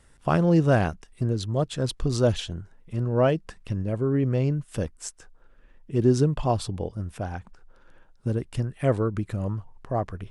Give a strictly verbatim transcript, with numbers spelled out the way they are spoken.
Finally that, inasmuch as possession in right can never remain fixed, it is impossible, in fact, that it can ever become property.